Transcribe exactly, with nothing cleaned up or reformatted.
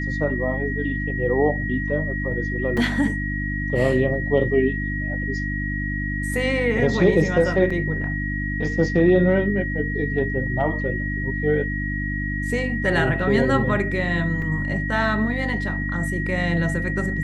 salvajes del ingeniero Bombita, me parece la locura. Todavía me acuerdo y, y me da risa. Sí, es Pero buenísima esta esa serie, película. Esta serie no es me- me- El Eternauta, la tengo que ver. Sí, te la Tengo que recomiendo verla. porque mm, está muy bien hecha, así que los efectos especiales